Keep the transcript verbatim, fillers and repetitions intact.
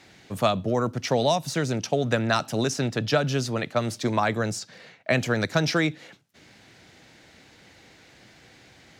of uh, Border Patrol officers and told them not to listen to judges when it comes to migrants entering the country.